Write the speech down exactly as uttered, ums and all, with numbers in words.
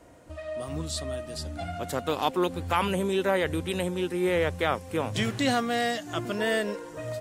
मामूल समय दे सका। अच्छा, तो आप लोग को काम नहीं मिल रहा है या ड्यूटी नहीं मिल रही है या क्या, क्यों? ड्यूटी हमें अपने